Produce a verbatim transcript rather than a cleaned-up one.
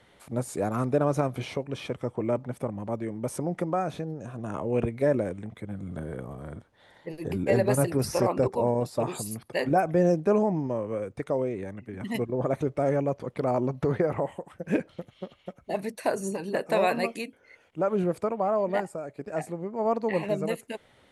ناس يعني عندنا مثلا في الشغل الشركة كلها بنفطر مع بعض يوم، بس ممكن بقى عشان احنا او الرجالة اللي يمكن ال- ال- الرجاله بس اللي البنات بيفطروا والستات عندكم، ما اه بتفطروش صح بنفطر، الستات؟ لا بنديلهم تيك اواي يعني، بياخدوا اللي هو الاكل بتاعي، يلا توكل على الله انتوا يروحوا. لا بتهزر، لا اه طبعا والله. اكيد. لا مش بيفطروا معانا والله لا، ساعة كتير، اصل بيبقى برضه احنا ملتزمات. بنفطر.